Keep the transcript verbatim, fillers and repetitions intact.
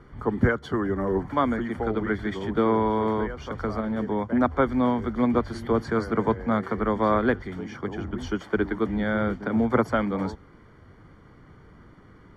Mamy kilka dobrych wieści do przekazania, bo na pewno wygląda ta sytuacja zdrowotna, kadrowa lepiej niż chociażby trzy cztery tygodnie temu. Wracałem do nas